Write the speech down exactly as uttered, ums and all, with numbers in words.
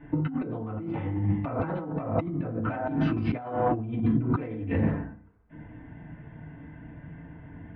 Cultura del mateix pertany al Partit Democràtic Social Unit d'Ucraïna.